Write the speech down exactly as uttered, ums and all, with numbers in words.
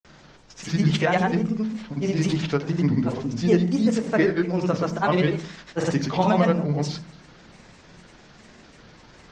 sind die Fernsehen, die sich dort Bedingungen davon. Diese Vergeltung uns das was damit, dass sie kommen, um uns